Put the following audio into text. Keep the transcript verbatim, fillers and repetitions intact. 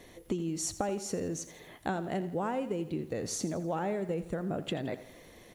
these spices um, and why they do this. You know, why are they thermogenic?